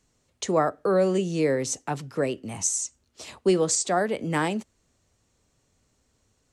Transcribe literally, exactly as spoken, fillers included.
to our early years of greatness. We will start at nine